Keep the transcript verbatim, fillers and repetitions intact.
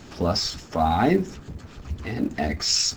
plus five and x